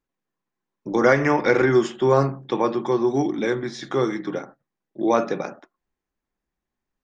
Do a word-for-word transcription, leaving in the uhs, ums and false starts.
Goraño herri hustuan topatuko dugu lehenbiziko egitura: uhate bat.